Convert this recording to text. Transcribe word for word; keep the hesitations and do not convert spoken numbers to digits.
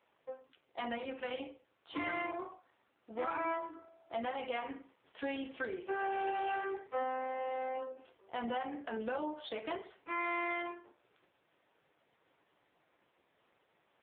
and then you play two, one, and then again three, three, and then a low second,